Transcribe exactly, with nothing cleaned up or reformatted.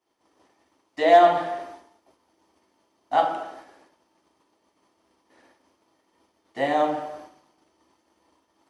down, up, down,